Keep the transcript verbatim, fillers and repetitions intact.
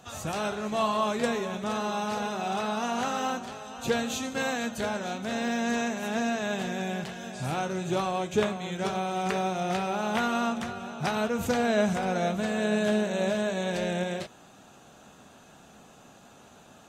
سرمایه من چشم ترمه، هر جا که میرم حرف حرمه.